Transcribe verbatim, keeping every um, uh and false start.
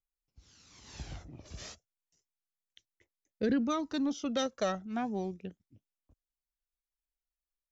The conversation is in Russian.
рыбалка на судака на волге.